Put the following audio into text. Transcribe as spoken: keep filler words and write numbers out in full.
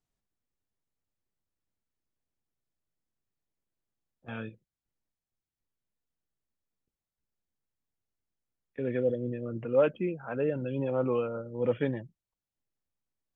يعني كده كده لامين يامال دلوقتي حاليا، لامين يامال و- ورافينيا.